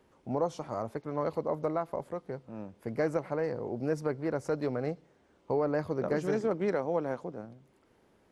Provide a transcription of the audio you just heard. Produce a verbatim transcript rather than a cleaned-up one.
ومرشح على فكره ان هو ياخد افضل لاعب في افريقيا م. في الجائزه الحاليه، وبنسبه كبيره ساديو ماني هو اللي هياخد الجائزه. مش بنسبه كبيره، هو اللي هياخدها.